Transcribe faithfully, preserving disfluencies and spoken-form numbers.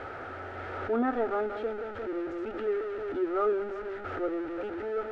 Una revancha entre Ziggler y Rollins por el título